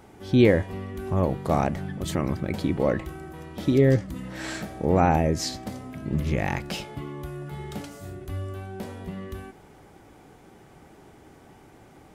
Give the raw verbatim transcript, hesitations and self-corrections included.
Here. Oh god, what's wrong with my keyboard? Here lies Jack.